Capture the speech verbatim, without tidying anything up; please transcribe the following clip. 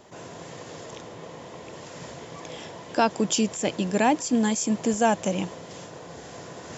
как учиться играть на синтезаторе